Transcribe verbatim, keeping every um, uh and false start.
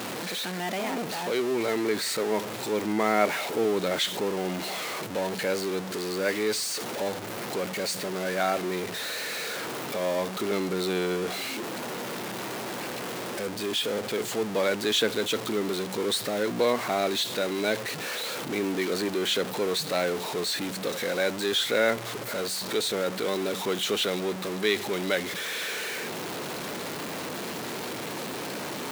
Pontosan merre jártál? Ha jól emlékszem, akkor már óvodás koromban kezdődött ez az egész. Akkor kezdtem el járni a különböző edzések, fotballedzésekre, csak különböző korosztályokban. Hál' Istennek mindig az idősebb korosztályokhoz hívtak el edzésre. Ez köszönhető annak, hogy sosem voltam vékony, meg